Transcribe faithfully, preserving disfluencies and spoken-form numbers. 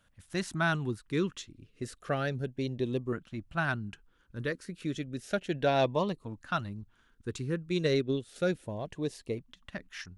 If this man was guilty, his crime had been deliberately planned and executed with such a diabolical cunning that he had been able so far to escape detection.